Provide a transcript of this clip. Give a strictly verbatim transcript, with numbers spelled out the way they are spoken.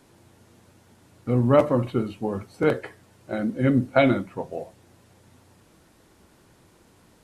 The references were thick and impenetrable.